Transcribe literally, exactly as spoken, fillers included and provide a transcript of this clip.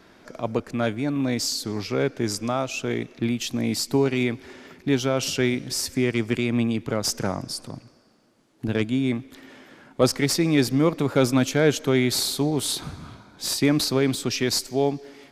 Обыкновенный сюжет из нашей личной истории, лежащей в сфере времени и пространства. Дорогие, воскресение из мертвых означает, что Иисус всем своим существом